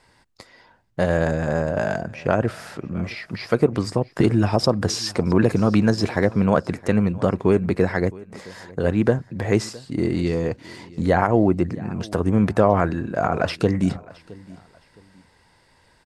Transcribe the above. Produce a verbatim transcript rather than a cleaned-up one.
آه مش عارف، مش مش فاكر بالظبط ايه اللي حصل، بس كان بيقول لك ان هو بينزل حاجات من وقت للتاني من الدارك ويب كده، حاجات غريبة بحيث ي- ي- يعود المستخدمين بتاعه على ال- على الاشكال دي.